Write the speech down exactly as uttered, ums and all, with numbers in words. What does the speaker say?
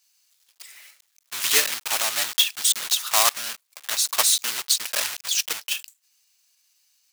Wir im Parlament müssen uns fragen, ob das Kosten-Nutzen-Verhältnis stimmt.